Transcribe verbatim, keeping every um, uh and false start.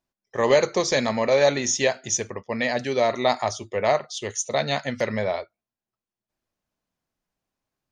Roberto se enamora de Alicia y se propone ayudarla a superar su extraña enfermedad.